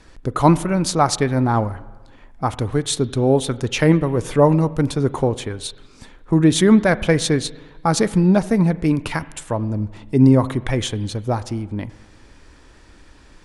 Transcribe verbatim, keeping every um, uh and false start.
The conference lasted an hour, after which the doors of the chamber were thrown open to the courtiers, who resumed their places as if nothing had been kept from them in the occupations of that evening.